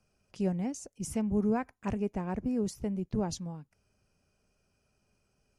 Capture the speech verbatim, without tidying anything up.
Dagokionez, izenburuak argi eta garbi uzten ditu asmoak.